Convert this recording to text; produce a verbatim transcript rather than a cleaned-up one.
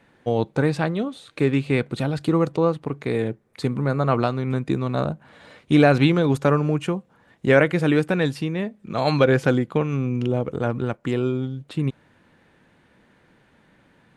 o tres años que dije, pues ya las quiero ver todas porque siempre me andan hablando y no entiendo nada. Y las vi, me gustaron mucho. Y ahora que salió esta en el cine, no, hombre, salí con la, la, la piel chinita.